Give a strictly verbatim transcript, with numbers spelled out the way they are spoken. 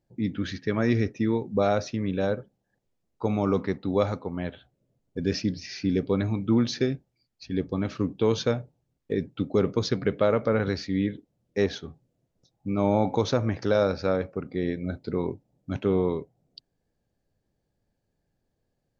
y tu sistema digestivo va a asimilar como lo que tú vas a comer. Es decir, si le pones un dulce, si le pones fructosa, eh, tu cuerpo se prepara para recibir eso. No cosas mezcladas, ¿sabes? Porque nuestro, nuestro